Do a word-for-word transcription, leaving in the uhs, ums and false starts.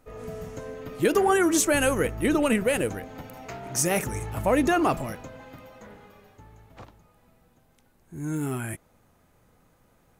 You're the one who just ran over it. You're the one who ran over it. Exactly. I've already done my part. Alright.